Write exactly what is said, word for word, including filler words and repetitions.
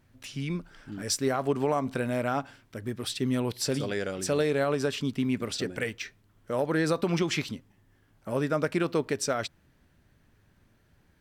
tým hmm. a jestli já odvolám trenéra, tak by prostě mělo celý, celý, realizační. celý realizační tým prostě celý. pryč. Jo, protože za to můžou všichni. Jo, ty tam taky do toho kecáš.